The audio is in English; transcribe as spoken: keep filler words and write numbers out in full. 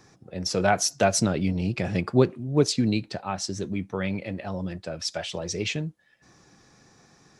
And so that's, that's not unique. I think what, what's unique to us is that we bring an element of specialization